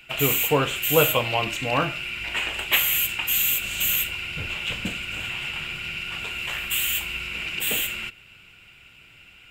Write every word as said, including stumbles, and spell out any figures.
To, of course, flip them once more.